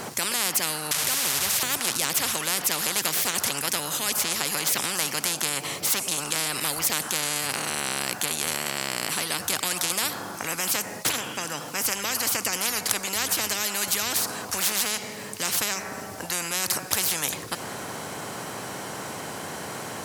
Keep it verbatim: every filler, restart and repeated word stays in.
咁咧就今年嘅三月廿七號咧，就喺呢個法庭嗰度開始係去審理嗰啲嘅涉嫌嘅謀殺嘅嘅嘢係啦嘅案件啦。Le vingt-sept, pardon, vingt-sept mars de cette année, le tribunal tiendra une audience pour juger l'affaire de meurtre présumé.